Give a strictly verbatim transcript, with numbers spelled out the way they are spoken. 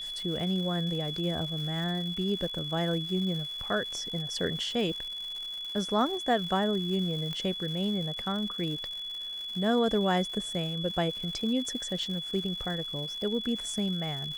to anyone the idea of a man be but the vital union of parts in a certain shape, as long as that vital union and shape remain in a concrete, no otherwise the same, but by a continued succession of fleeting particles, it will be the same man.